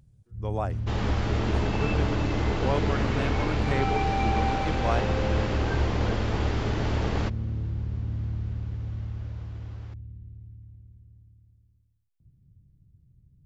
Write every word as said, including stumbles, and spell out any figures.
The light. Put the oil burning lamp on the table. We don't give light.